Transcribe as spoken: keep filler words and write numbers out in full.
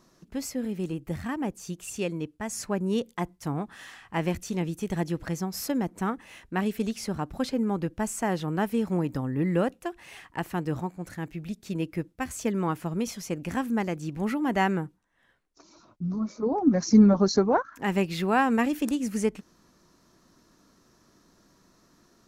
peut se révéler dramatique si elle n'est pas soignée à temps, avertit l'invité de Radio Présence ce matin. Marie-Félix sera prochainement de passage en Aveyron et dans le Lot, afin de rencontrer un public qui n'est que partiellement informé sur cette grave maladie. Bonjour madame. Bonjour, merci de me recevoir. Avec joie. Marie-Félix, vous êtes